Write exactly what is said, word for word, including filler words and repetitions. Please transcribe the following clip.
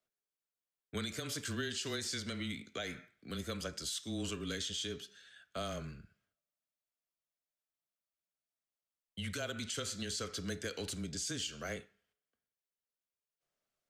when it comes to career choices, maybe like when it comes like to schools or relationships, um, you got to be trusting yourself to make that ultimate decision, right?